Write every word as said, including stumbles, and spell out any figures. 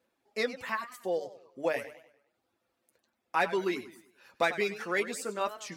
impactful way. I believe by being courageous enough to